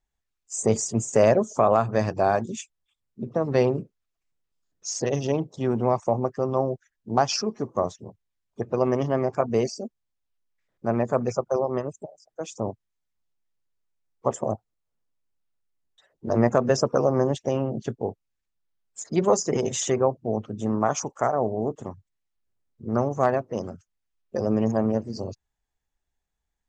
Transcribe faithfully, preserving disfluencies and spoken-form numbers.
ser sincero, falar verdades e também ser gentil de uma forma que eu não machuque o próximo. Porque pelo menos na minha cabeça, na minha cabeça pelo menos tem essa questão. Pode falar. Na minha cabeça pelo menos tem, tipo, se você chega ao ponto de machucar ao outro, não vale a pena. Pelo menos na minha visão.